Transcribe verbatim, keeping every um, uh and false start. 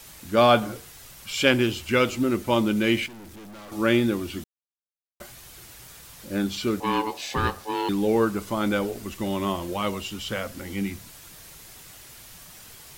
God sent his judgment upon the nation. It did not rain. There was a and so the Lord to find out what was going on. Why was this happening? And he